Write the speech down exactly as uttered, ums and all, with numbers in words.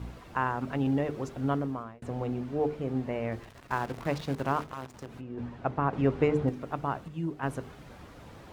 um, and you know it was anonymized, and when you walk in there, uh, the questions that are asked of you about your business, but about you as a